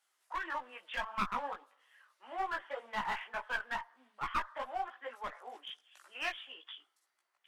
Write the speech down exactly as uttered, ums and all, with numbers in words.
كلهم يتجمعون، مو مثلنا احنا صرنا حتى مو مثل الوحوش. ليش هيك؟